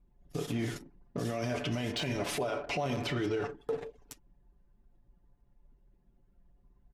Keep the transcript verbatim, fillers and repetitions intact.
But you are going to have to maintain a flat plane through there.